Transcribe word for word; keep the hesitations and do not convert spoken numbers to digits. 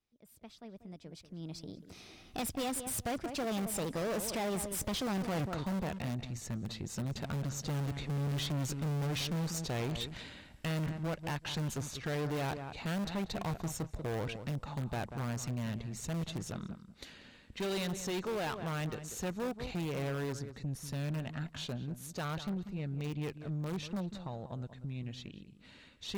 especially within the Jewish community. S B S spoke with Gillian Segal, Australia's Special Envoy to combat anti-Semitism, to understand the community's emotional state and what actions Australia can take to offer support and combat rising anti-Semitism. Gillian Segal outlined several key areas of concern and action, starting with the immediate emotional toll on the community. She